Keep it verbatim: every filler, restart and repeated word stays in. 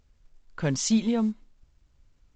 Concilium